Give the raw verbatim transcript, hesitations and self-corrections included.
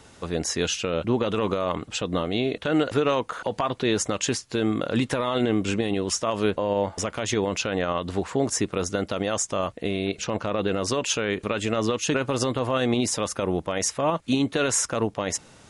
więc jeszcze długa droga przed nami. Ten wyrok oparty jest na czystym, literalnym brzmieniu ustawy o zakazie łączenia dwóch funkcji, prezydenta miasta i członka Rady Nadzorczej. W Radzie Nadzorczej reprezentowałem ministra Skarbu Państwa i interes Skarbu Państwa.